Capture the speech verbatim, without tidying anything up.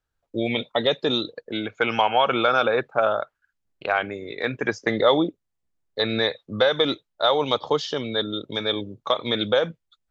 ومن الحاجات ال- اللي في المعمار اللي انا لقيتها يعني انترستنج قوي، ان باب ال- اول ما تخش من ال من ال من الباب